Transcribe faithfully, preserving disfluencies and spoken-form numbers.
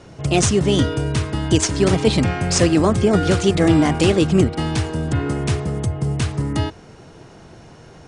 S U V. It's fuel efficient, so you won't feel guilty during that daily commute.